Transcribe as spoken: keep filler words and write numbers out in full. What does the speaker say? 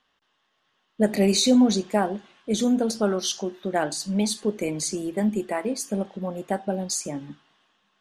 La tradició musical és un dels valors culturals més potents i identitaris de la Comunitat Valenciana.